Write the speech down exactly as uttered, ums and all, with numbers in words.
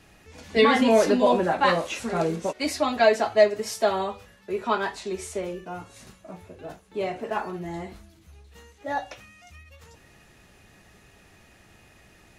There Might is more at the bottom of that box, Callie. This one goes up there with a star, but you can't actually see, but... I'll put that. Yeah, put that one there. Look.